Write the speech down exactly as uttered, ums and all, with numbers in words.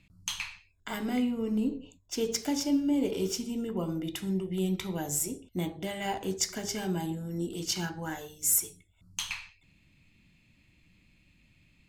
Amayuuni ky'ekika ky'emmere ekirimibwa mu bitundu by'entobazi naddala ekika ky'amayuuni ekya bwayiise.